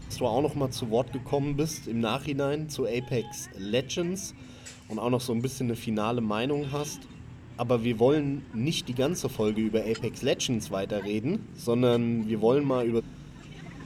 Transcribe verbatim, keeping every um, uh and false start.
dass du auch noch mal zu Wort gekommen bist im Nachhinein zu Apex Legends und auch noch so ein bisschen eine finale Meinung hast. Aber wir wollen nicht die ganze Folge über Apex Legends weiterreden, sondern wir wollen mal über